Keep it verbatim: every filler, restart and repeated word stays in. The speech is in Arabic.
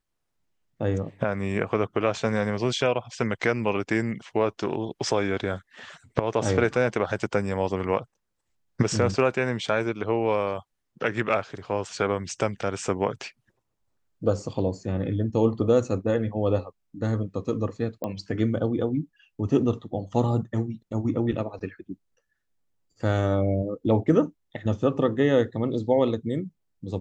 ايوه. يعني ياخدها كلها، عشان يعني ما اظنش اروح نفس المكان مرتين في وقت قصير يعني. لو هطلع سفرية ايوه. تانية تبقى حتة تانية معظم الوقت. بس في نفس مم. الوقت يعني مش عايز اللي هو اجيب اخري خلاص عشان ابقى مستمتع لسه بوقتي. بس خلاص يعني اللي انت قلته ده صدقني هو دهب. دهب انت تقدر فيها تبقى مستجم قوي قوي، وتقدر تبقى مفرهد قوي قوي قوي لأبعد الحدود. فلو كده احنا الفترة الجاية كمان اسبوع ولا اتنين